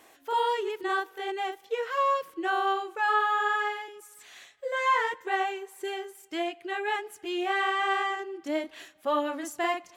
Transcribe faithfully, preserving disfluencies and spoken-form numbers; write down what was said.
For you've nothing if you have no rights. Let racist ignorance be ended, for respect